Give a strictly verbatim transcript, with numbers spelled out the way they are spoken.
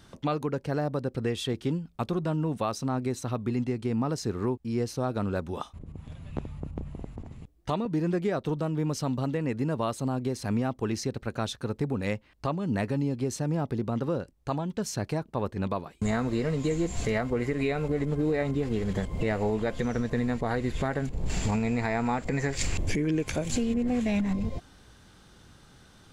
මල්ගොඩ කැලෑබද ප්‍රදේශයකින් අතුරුදන් වූ වාසනාගේ සහ බිලිඳියගේ මල සිරුරු ඊයේ සොයා ගනු ලැබුවා. තම බිරිඳගේ අතුරුදන්වීම සම්බන්ධයෙන් එදින වාසනාගේ සැමියා පොලිසියට ප්‍රකාශ කර තිබුණේ තම නැගණියගේ සැමියා පිළිබඳව තමන්ට සැකයක් පවතින බවයි. මෙයාම කියන ඉන්දියා ගියේ. එයා පොලිසියට ගියාම කෙලින්ම කිව්වා එයා ඉන්දියා කියලා මෙතන. එයා කෝල් ගත්තේ මට මෙතන ඉඳන් පහයි තිස් පහටනේ. මං එන්නේ හය මාට්ටනේ සර්. සිවිල් එක සිවිල් එක දැනන්නේ.